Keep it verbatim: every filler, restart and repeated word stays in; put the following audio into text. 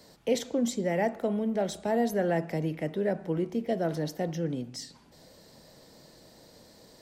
És considerat com un dels pares de la caricatura política dels Estats Units.